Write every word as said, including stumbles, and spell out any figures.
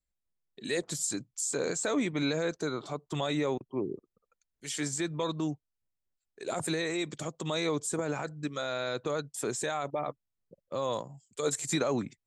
اللي هي بتس- بتساوي باللي هي تحط ميه وت... مش في الزيت برضو. عارف اللي هي ايه، بتحط ميه وتسيبها لحد ما تقعد في ساعه بقى. اه تقعد كتير قوي.